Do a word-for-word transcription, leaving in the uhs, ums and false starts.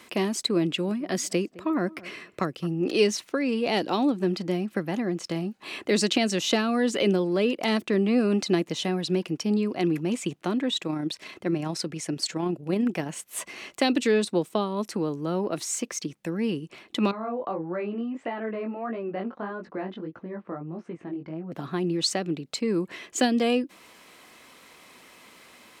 To enjoy a state park. Parking is free at all of them today for Veterans Day. There's a chance of showers in the late afternoon. Tonight the showers may continue and we may see thunderstorms. There may also be some strong wind gusts. Temperatures will fall to a low of sixty-three. Tomorrow, a rainy Saturday morning, then clouds gradually clear for a mostly sunny day with a high near seventy-two. Sunday,